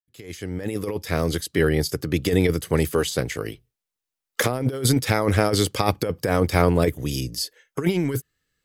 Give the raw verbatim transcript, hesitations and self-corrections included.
many little towns experienced at the beginning of the twenty-first century. Condos and townhouses popped up downtown like weeds, bringing with